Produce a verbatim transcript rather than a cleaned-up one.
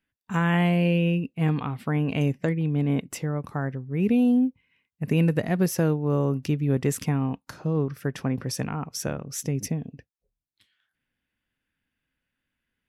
I am offering a thirty minute tarot card reading. At the end of the episode, we'll give you a discount code for twenty percent off. So stay tuned.